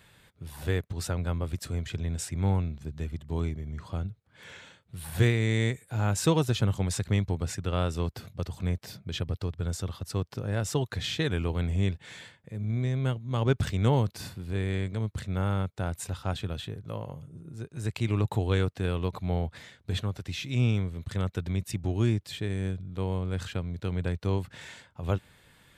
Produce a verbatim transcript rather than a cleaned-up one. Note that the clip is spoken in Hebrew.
ופורסם גם בביצועים של נינה סימון ודייוויד בוי במיוחד. והעשור הזה שאנחנו מסכמים פה בסדרה הזאת, בתוכנית בשבתות בין עשר לחצות, היה עשור קשה ללורן היל, מהרבה בחינות, וגם מבחינת ההצלחה שלה, שלא, זה, זה כאילו לא קורה יותר, לא כמו בשנות התשעים, ומבחינת תדמית ציבורית, שלא הולך שם יותר מדי טוב, אבל